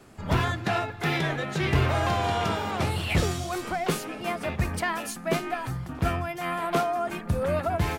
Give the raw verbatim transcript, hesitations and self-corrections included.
Wind up being a cheaper. You impress me as a big time spender, throwing out all you do.